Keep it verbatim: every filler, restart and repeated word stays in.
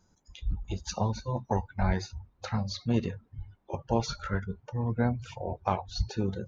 It also organizes Transmedia, a postgraduate program for art students.